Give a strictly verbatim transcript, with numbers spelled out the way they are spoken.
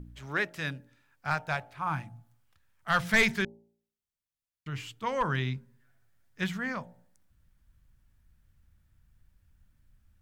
written at that time. Our faith in the story is real.